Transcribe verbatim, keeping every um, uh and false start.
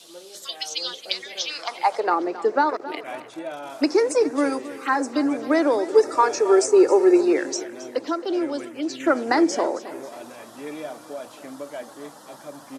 focusing on energy and economic development. McKinsey Group has been riddled with controversy over the years. The company was instrumental